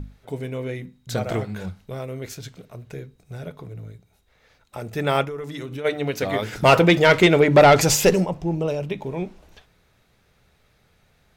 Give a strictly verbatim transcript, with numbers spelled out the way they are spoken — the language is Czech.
rakovinový barák. No já nevím, jak se řekne, anti, ne rakovinový, antinádorový oddělení. Má to být nějaký nový barák za sedm a půl miliardy korun.